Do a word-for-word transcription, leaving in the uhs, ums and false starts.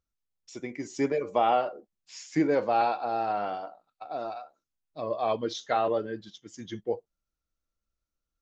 Você tem que se levar, se levar a, a, a, a uma escala, né, de, tipo assim, de importância.